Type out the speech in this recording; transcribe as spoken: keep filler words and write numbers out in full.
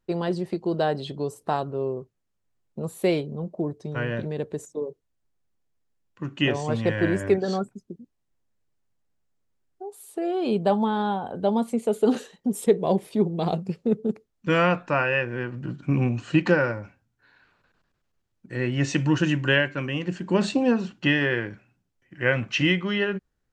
tenho mais dificuldade de gostar do. Não sei, não curto Ah, em é. primeira pessoa. Porque Então, acho assim, que é por isso que é. eu ainda não assisti. Não sei, dá uma, dá uma sensação de ser mal filmado. Ah, tá, é, é, não fica. É, e esse Bruxa de Blair também, ele ficou assim mesmo, porque é antigo e é